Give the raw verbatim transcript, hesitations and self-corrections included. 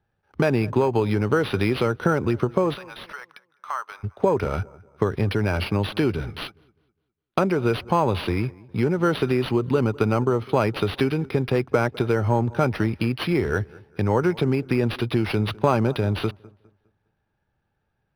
Many global universities are currently proposing a strict carbon quota for international students. Under this policy, universities would limit the number of flights a student can take back to their home country each year in order to meet the institution's climate and sustainability